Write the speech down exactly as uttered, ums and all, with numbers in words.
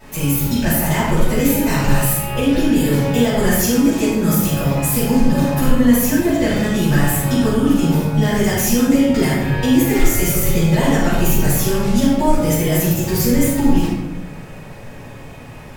Y pasará por tres etapas. El primero, elaboración del diagnóstico. Segundo, formulación de alternativas. Y por último, la redacción del plan. En este proceso se tendrá la participación y aportes de las instituciones públicas.